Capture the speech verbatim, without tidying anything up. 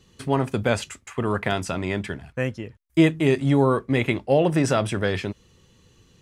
One of the best Twitter accounts on the internet. Thank you. It, it, you're making all of these observations.